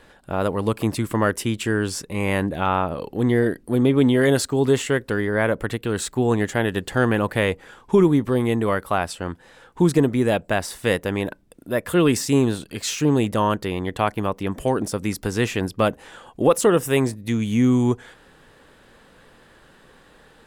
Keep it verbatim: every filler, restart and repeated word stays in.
uh, that we're looking to from our teachers. And uh, when you're when maybe when you're in a school district or you're at a particular school and you're trying to determine, okay, who do we bring into our classroom? Who's going to be that best fit? I mean, that clearly seems extremely daunting, and you're talking about the importance of these positions. But what sort of things do you